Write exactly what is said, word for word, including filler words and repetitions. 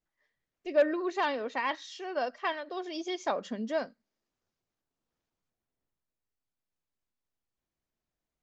这个路上有啥吃的？看着都是一些小城镇。